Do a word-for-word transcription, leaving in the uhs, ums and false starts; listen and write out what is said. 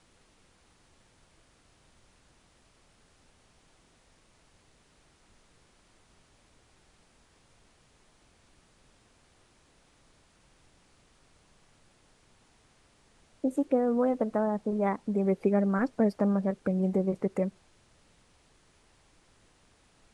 Así que voy a tratar así ya de investigar más para estar más al pendiente de este tema.